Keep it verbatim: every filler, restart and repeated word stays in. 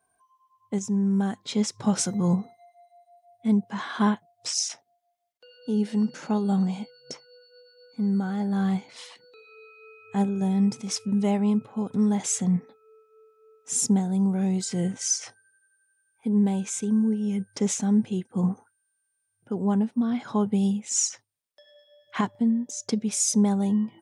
as much as possible, and perhaps even prolong it. In my life, I learned this very important lesson. Smelling roses. It may seem weird to some people, but one of my hobbies happens to be smelling